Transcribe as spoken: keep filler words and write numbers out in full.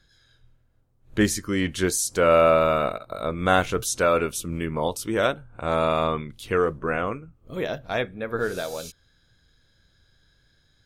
basically just uh, a mashup stout of some new malts we had. Um, Cara Brown. Oh, yeah. I've never heard of that one.